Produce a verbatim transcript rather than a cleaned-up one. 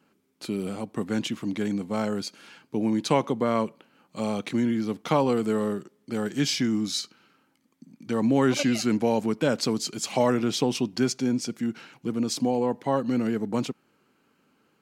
to help prevent you from getting the virus. But when we talk about uh, communities of color, there are there are issues. There are more issues involved with that. So it's it's harder to social distance if you live in a smaller apartment or you have a bunch of.